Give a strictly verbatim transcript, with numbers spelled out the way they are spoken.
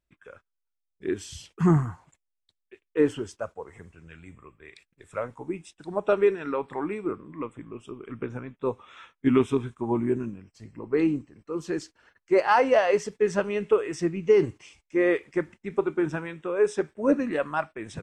Es, eso está, por ejemplo, en el libro de, de Frankovich, como también en el otro libro, ¿no? Lo filoso- el pensamiento filosófico boliviano en el siglo veinte. Entonces, que haya ese pensamiento es evidente. ¿Qué, qué tipo de pensamiento es? Se puede llamar pensamiento